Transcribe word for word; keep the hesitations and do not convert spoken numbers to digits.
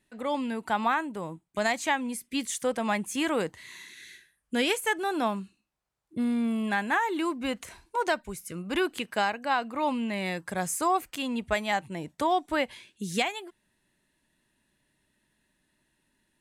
Огромную команду, по ночам не спит, что-то монтирует. Но есть одно но. М, Она любит, ну, допустим, брюки карго, огромные кроссовки, непонятные топы. Я не